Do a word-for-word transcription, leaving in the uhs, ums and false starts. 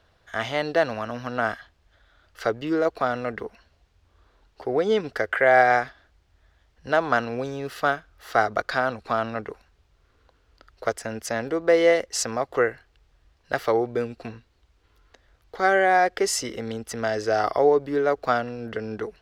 Ahɛn dan hɔn ho a fa bewura kwan no do. Kɔ w'enyim kakra na man wo nyimfa fa abɛkan kwan no do. Kɔ tsentsen do bɛyɛ sema kor na fa wo benkum. Kɔ ara kesi mintmadze a ɔwɔ bewura kwan no do no do.